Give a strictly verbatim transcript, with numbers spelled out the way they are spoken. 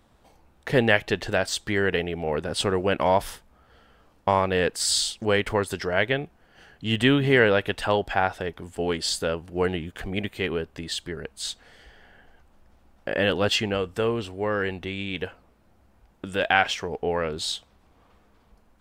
connected to that spirit anymore, that sort of went off on its way towards the dragon. You do hear like a telepathic voice of when you communicate with these spirits, and it lets you know those were indeed the astral auras